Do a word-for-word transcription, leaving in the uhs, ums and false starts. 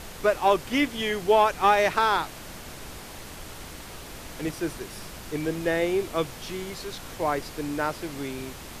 but I'll give you what I have. And he says this, in the name of Jesus Christ the Nazarene,